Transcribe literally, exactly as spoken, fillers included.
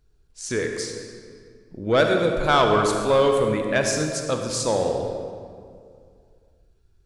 six. Whether the powers flow from the essence of the soul.